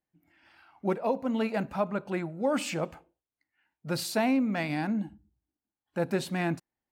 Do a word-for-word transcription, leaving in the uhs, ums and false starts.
would openly and publicly worship the same man that this man